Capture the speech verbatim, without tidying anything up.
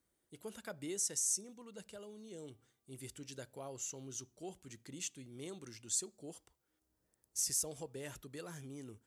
Enquanto a cabeça é símbolo daquela união, em virtude da qual somos o corpo de Cristo e membros do seu corpo, se São Roberto Bellarmino